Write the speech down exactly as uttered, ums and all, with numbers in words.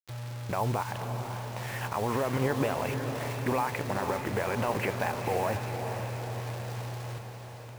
Don't bite. I was rubbing your belly. You like it when I rub your belly, don't you, fat boy?